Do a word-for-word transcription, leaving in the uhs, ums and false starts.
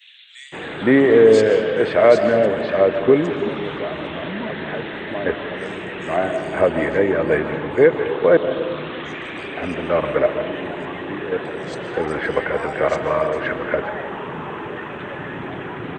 لإسعادنا وإسعاد كل مع هذه الهيئة. الله يجزيكم خير. الحمد لله رب العالمين. شبكات الكهرباء وشبكات